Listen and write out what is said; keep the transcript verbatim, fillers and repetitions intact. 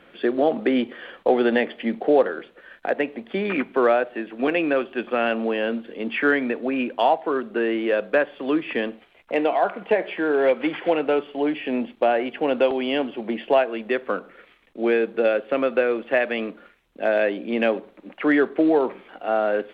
It won't be over the next few quarters. I think the key for us is winning those design wins, ensuring that we offer the uh, best solution, and the architecture of each one of those solutions by each one of the O E Ms will be slightly different, with uh, some of those having, uh, you know, three or four uh,